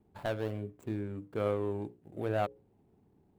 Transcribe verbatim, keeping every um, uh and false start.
having to go without